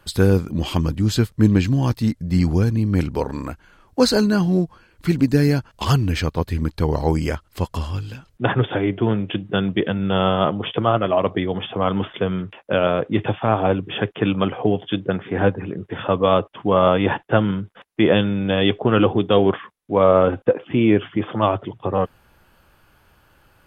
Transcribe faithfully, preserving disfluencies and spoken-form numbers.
أستاذ محمد يوسف من مجموعة ديوان ميلبورن، وسألناه في البداية عن نشاطاتهم التوعوية فقال: نحن سعيدون جدا بأن مجتمعنا العربي ومجتمع المسلم يتفاعل بشكل ملحوظ جدا في هذه الانتخابات، ويهتم بأن يكون له دور وتأثير في صناعة القرار.